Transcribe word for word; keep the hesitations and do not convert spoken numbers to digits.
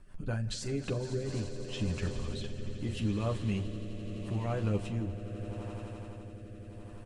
But I'm saved already, she interposed, if you love me, for I love you.